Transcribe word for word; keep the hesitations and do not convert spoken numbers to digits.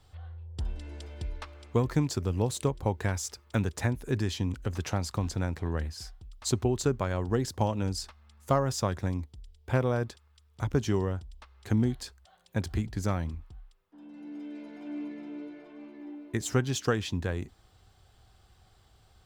Welcome to the Lost Dot Podcast and the tenth edition of the Transcontinental Race, supported by our race partners, Farah Cycling, Pedaled, Apajura, Komoot, and Peak Design. Its registration date